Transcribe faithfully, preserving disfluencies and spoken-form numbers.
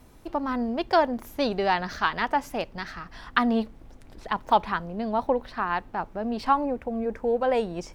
ประมาณไม่เกินสี่เดือนนะคะน่าจะเสร็จนะคะอันนี้สอบถามนิดนึงว่าคุณลูกชาร์ตแบบว่ามีช่อง YouTube YouTube อะไรอย่างงี้